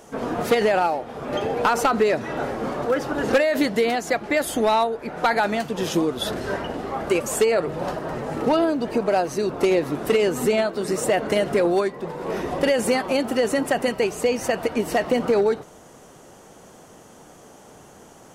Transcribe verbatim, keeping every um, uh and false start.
federal, a saber, previdência pessoal e pagamento de juros. Terceiro, quando que o Brasil teve trezentos e setenta e oito, trezentos, entre trezentos e setenta e seis e setenta e oito